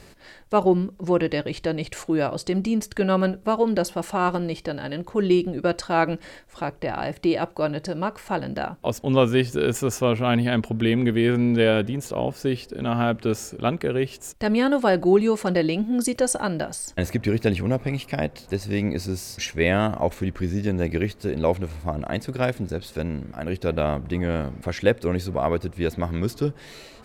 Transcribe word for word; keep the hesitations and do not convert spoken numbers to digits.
Warum wurde der Richter nicht früher aus dem Dienst genommen? Warum das Verfahren nicht an einen Kollegen übertragen? Fragt der AfD-Abgeordnete Mark Fallender. Aus unserer Sicht ist es wahrscheinlich ein Problem gewesen der Dienstaufsicht innerhalb des Landgerichts. Damiano Valgoglio von der Linken sieht das anders. Es gibt die richterliche Unabhängigkeit. Deswegen ist es schwer, auch für die Präsidien der Gerichte in laufende Verfahren einzugreifen, selbst wenn ein Richter da Dinge verschleppt oder nicht so bearbeitet, wie er es machen müsste.